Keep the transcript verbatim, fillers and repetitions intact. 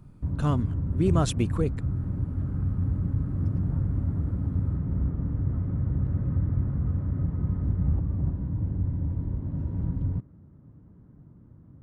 Come, we must be quick.